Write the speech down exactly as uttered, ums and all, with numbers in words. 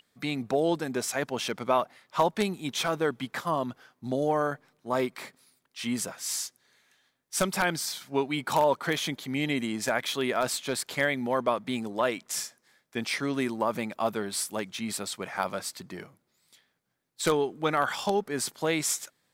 being bold in discipleship, about helping each other become more like Jesus. Sometimes what we call Christian community is actually us just caring more about being liked than truly loving others like Jesus would have us to do. So when our hope is placed